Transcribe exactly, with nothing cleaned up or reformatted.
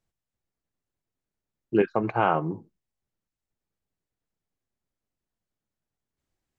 หรือคำถาม